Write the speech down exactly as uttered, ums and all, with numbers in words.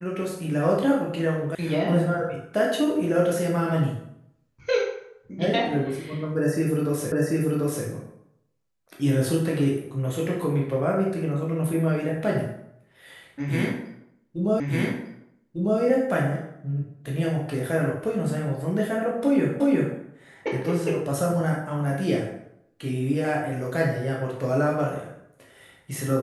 otros y la otra, porque era un gato. Uno se ¿Ya? llamaba Pistacho y la otra se llamaba Maní. ¿Cachai? ¿Ya? Le pusimos nombre así de frutos secos, así de frutos secos. Y resulta que nosotros con mis papás, viste que nosotros nos fuimos a vivir a España. Y Ujú. fuimos a, Ujú. fuimos a vivir a España, mm, teníamos que dejar a los pollos, no sabíamos dónde dejar a los pollos, pollos. Entonces se los pasamos a una, a una tía que vivía en Locaña, ya por toda la barriga. Y se los